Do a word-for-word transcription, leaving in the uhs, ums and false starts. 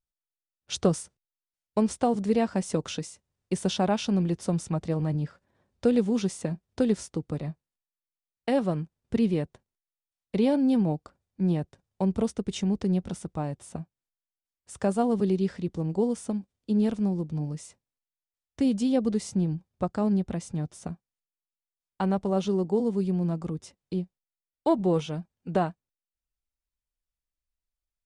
Что-с? Он встал в дверях, осекшись, и с ошарашенным лицом смотрел на них, то ли в ужасе, то ли в ступоре. «Эван, привет!» Риан не мог, нет, он просто почему-то не просыпается. Сказала Валерий хриплым голосом и нервно улыбнулась. «Ты иди, я буду с ним, пока он не проснется». Она положила голову ему на грудь и... О боже, да!